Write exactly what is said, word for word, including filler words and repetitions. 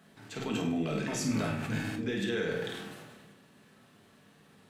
채권 전문가들이. 맞습니다. 네. 근데 이제